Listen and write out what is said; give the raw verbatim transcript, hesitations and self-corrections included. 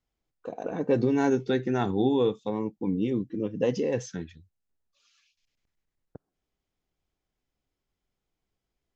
Caraca, do nada eu tô aqui na rua falando comigo. Que novidade é essa, Ângelo?